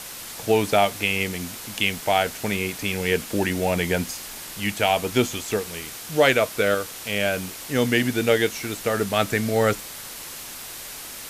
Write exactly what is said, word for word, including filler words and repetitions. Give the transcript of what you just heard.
closeout game in Game five, twenty eighteen, when he had forty-one against Utah, but this was certainly right up there. And, you know, maybe the Nuggets should have started Monte Morris.